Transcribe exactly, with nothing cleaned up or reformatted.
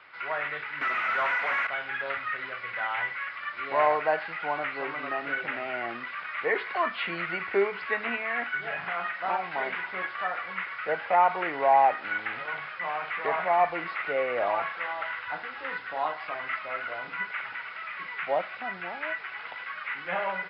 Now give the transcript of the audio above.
Why, and if you jump one time and doesn't say you have to die? Yeah. Well, that's just one of those Someone many commands. There's still cheesy poops in here? Yeah. Oh my. They're probably rotten. Oh, They're probably stale. I think there's bots on Stardom. What's on what? No.